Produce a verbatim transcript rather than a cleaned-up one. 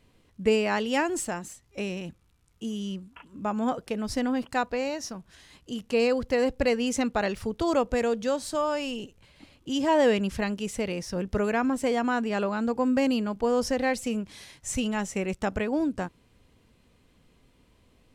de alianzas eh, y vamos, que no se nos escape eso y que ustedes predicen para el futuro, pero yo soy hija de Beni Franqui Cerezo. El programa se llama Dialogando con Beni y no puedo cerrar sin, sin hacer esta pregunta.